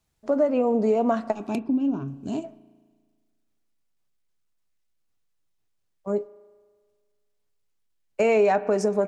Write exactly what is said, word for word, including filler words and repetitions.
Poderia um dia marcar para ir comer lá, né? Oi. Ei, ah, pois eu vou